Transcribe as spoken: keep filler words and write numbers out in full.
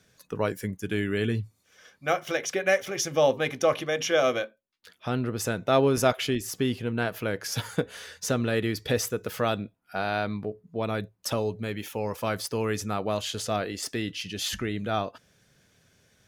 the right thing to do, really. Netflix, get Netflix involved, make a documentary out of it. one hundred percent. That was actually, speaking of Netflix, some lady who's pissed at the front. Um, when I told maybe four or five stories in that Welsh Society speech, she just screamed out,